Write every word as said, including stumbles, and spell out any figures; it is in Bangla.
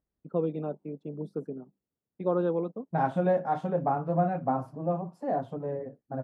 ঠিক হবে কিনা আর কি ঠিক বুঝতেছি না। কি করা যায় বলো তো? না আসলে আসলে বান্দরবানের বাসগুলো হচ্ছে আসলে মানে